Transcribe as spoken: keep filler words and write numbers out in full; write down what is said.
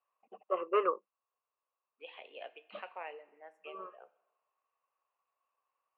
يستهبلوا. دي حقيقة بيضحكوا على الناس جامد مم. قوي.